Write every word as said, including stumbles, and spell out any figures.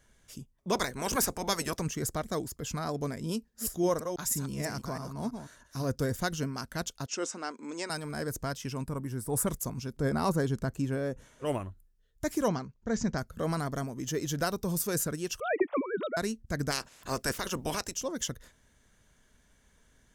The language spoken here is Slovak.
Dobre, môžeme sa pobaviť o tom, či je Sparta úspešná alebo není. Skôr asi nie, ako áno. Ale to je fakt, že makač. A čo sa na, mne na ňom najviac páči, že on to robí že so srdcom. Že to je naozaj že taký, že... Roman. Taký Roman, presne tak. Roman Abramovič. Že, že dá do toho svoje srdiečko, tak dá. Ale to je fakt, že bohatý človek však.